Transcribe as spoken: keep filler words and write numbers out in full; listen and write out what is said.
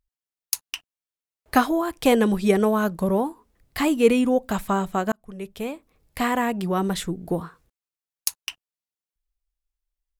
Kahũa kena mũhiano wa ngoro, kaigĩrĩirwo kababa gakunĩke ka rangi wa macungwa.